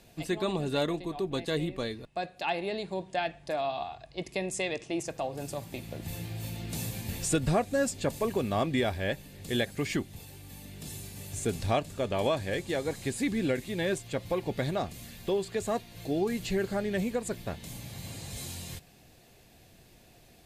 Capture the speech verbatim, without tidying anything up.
कम से कम हजारों को तो बचा ही पाएगा। But I really hope that uh, it can save at least thousands of people. Siddharth ने इस चप्पल को नाम दिया है इलेक्ट्रोशू। सिद्धार्थ का दावा है कि अगर किसी भी लड़की ने इस चप्पल को पहना तो उसके साथ कोई छेड़खानी नहीं कर सकता।